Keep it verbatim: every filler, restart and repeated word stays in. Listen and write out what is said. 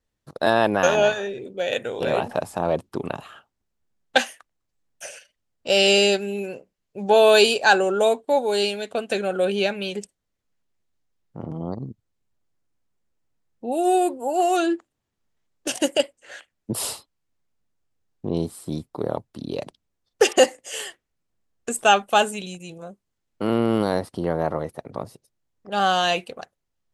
Ah, nada, nada. Ay, bueno, ¿Qué vas bueno. a saber tú? Nada. Em, voy a lo loco, voy a irme con tecnología mil. Mm. Google. Y sí, cuidado, pierde. Está facilísima. Mm, es que yo agarro esta entonces. Ay, qué mal.